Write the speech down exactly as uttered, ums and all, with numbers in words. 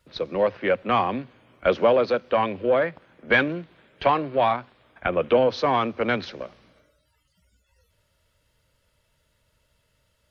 of North Vietnam, as well as at Dong Hoi, Vinh, Ton Hoa, and the Do Son Peninsula.